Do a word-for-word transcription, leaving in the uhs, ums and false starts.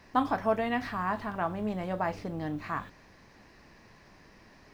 ต้องขอโทษด้วยนะคะทางเราไม่มีนโยบายคืนเงินค่ะ